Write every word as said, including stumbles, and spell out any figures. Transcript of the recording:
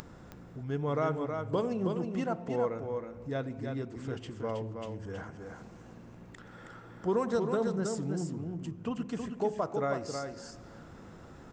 o memorável banho do Pirapora e a alegria do festival de inverno. Por onde andamos nesse mundo, de tudo que ficou para trás,